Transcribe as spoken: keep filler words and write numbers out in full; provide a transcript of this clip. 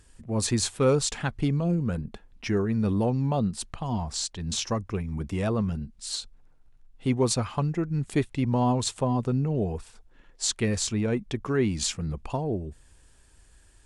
was his first happy moment during the long months passed in struggling with the elements. He was a hundred and fifty miles farther north, scarcely eight degrees from the pole.